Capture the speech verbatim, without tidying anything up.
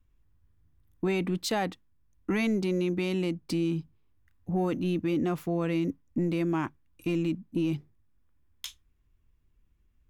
Weedu Chad rendini be leddi hooɗiiɓe nafoore ndema e liɗɗi en.